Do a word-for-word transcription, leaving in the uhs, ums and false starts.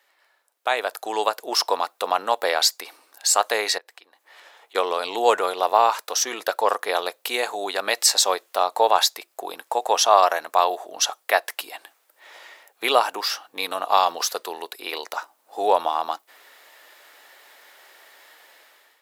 Päivät kuluvat uskomattoman nopeasti, sateisetkin, jolloin luodoilla vaahto syltä korkealle kiehuu ja metsä soittaa kovasti kuin koko saaren pauhuunsa kätkien. Vilahdus, niin on aamusta tullut ilta, huomaamatta.